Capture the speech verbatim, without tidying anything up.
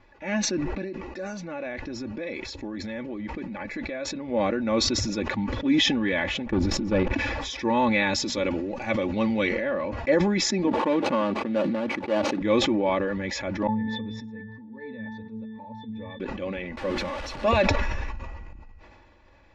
acid, but it does not act as a base. For example, you put nitric acid in water. Notice this is a completion reaction because this is a strong acid, so I have a one-way arrow. Every single proton from that nitric acid goes to water and makes hydronium. So this is a great acid, does an awesome job at donating protons. But